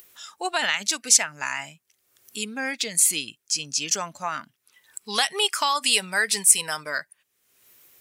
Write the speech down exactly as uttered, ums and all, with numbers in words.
我本来就不想来。Emergency 紧急状况。Let me call the emergency number.